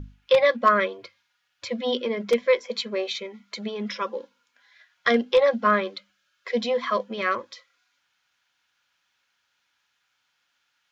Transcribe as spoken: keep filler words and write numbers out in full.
In a bind, to be in a different situation, to be in trouble. I'm in a bind. Could you help me out?